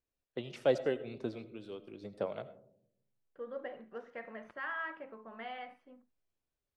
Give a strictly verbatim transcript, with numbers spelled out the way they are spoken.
A gente faz perguntas uns para os outros, então, né? Tudo bem. Você quer começar? Quer que eu comece?